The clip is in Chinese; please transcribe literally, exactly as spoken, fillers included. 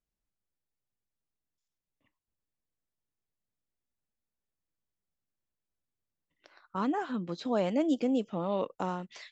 啊，那很不错耶。那你跟你朋友呃